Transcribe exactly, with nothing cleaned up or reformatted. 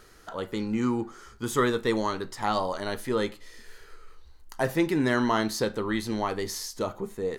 Like, they knew the story that they wanted to tell, and I feel like, I think in their mindset, the reason why they stuck with it